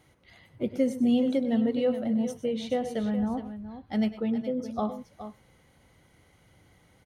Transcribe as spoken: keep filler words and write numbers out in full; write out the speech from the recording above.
It is named in memory of Anastasia Semenoff, an acquaintance of